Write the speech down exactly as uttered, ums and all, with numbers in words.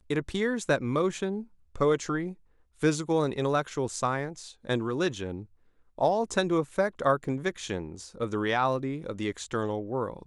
It appears that motion, poetry, physical and intellectual science, and religion all tend to affect our convictions of the reality of the external world.